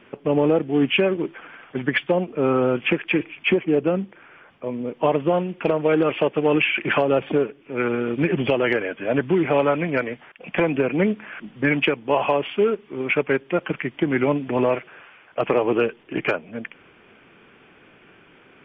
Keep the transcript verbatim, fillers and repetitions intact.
shartnomalar bo'yicha O'zbekiston Chexiyadan arzon tramvaylar sotib olish iholasini imzolagan edi. Ya'ni bu iholaning, ya'ni tenderning birinchi bahosi o'sha paytda qirq ikki million dollar atrofida ekan.